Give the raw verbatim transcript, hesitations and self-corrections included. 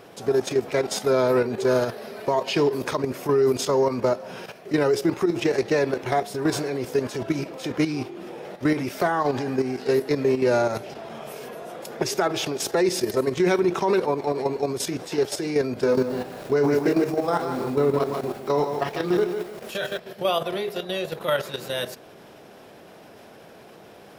Ability of Gensler and uh, Bart Chilton coming through and so on, but you know it's been proved yet again that perhaps there isn't anything to be to be really found in the in the uh, establishment spaces. I mean, do you have any comment on on, on the T F C and um, where we've been with all that and where we might go back into it? Sure. Well, the recent news, of course, is that